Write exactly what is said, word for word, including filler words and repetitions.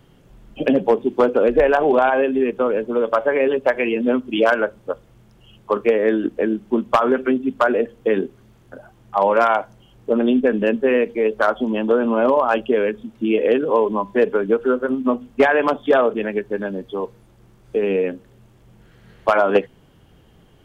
Por supuesto, esa es la jugada del director. Eso, lo que pasa es que él está queriendo enfriar la situación, porque el, el culpable principal es él. Ahora, con el intendente que está asumiendo de nuevo, hay que ver si sigue él o no sé, pero yo creo que no, ya demasiado tiene que ser en hecho eh, para dejar